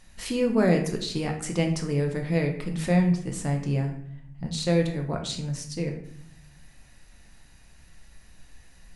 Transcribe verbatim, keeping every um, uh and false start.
Few words which she accidentally overheard confirmed this idea and showed her what she must do.